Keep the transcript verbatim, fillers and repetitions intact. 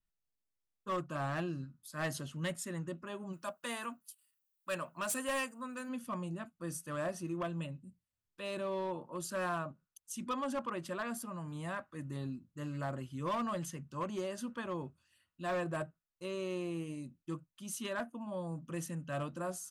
Total, o sea, eso es una excelente pregunta, pero bueno, más allá de dónde es mi familia, pues te voy a decir igualmente, pero, o sea, sí podemos aprovechar la gastronomía pues del- de la región o el sector y eso, pero la verdad, eh, yo quisiera como presentar otras